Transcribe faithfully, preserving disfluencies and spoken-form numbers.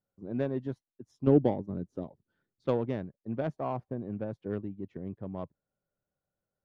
and then it just it snowballs on itself. So again, invest often, invest early, get your income up.